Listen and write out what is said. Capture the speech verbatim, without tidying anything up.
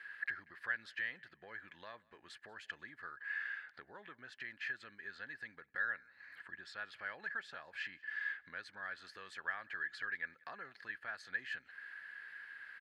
To Who Befriends Jane, to the boy who loved but was forced to leave her, the world of Miss Jane Chisholm is anything but barren. Free to satisfy only herself, she mesmerizes those around her, exerting an unearthly fascination.